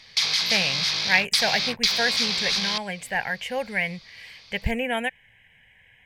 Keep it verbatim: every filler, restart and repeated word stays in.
thing, right? So I think we first need to acknowledge that our children, depending on their